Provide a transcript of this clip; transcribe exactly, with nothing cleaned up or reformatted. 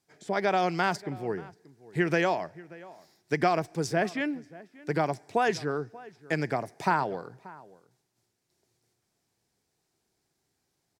So I got to unmask them for you. Here they are. The God of possession, the God of pleasure, and the God of power.